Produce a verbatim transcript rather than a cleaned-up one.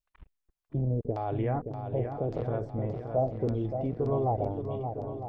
In Italia è stata trasmessa con il titolo La Rana.